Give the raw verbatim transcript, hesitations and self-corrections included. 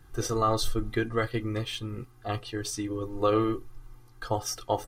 This allows for good recognition accuracy with low cost of